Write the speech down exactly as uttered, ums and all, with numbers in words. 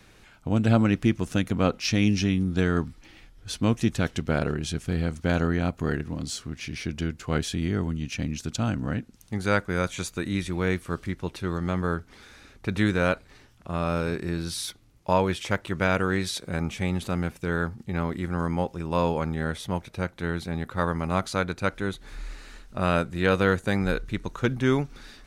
I wonder how many people think about changing their smoke detector batteries if they have battery-operated ones, which you should do twice a year when you change the time, right? Exactly. That's just the easy way for people to remember to do that, uh, is always check your batteries and change them if they're, you know, even remotely low on your smoke detectors and your carbon monoxide detectors. Uh, the other thing that people could do